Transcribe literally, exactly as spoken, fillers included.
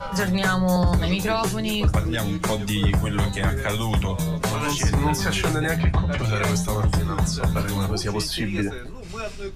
Aggiorniamo i microfoni. Parliamo un po' di quello che è accaduto. Non, non si accende neanche il computer questa mattina, non so come sia possibile.